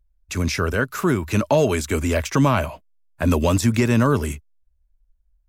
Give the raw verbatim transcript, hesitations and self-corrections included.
to ensure their crew can always go the extra mile. And the ones who get in early